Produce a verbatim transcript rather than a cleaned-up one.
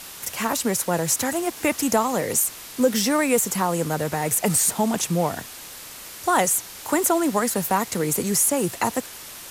Cashmere sweater starting at fifty dollars. Luxurious Italian leather bags, and so much more. Plus, Quince only works with factories that use safe, ethical...